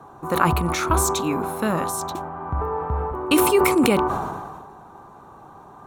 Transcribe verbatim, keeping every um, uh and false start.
that I can trust you first. If you can get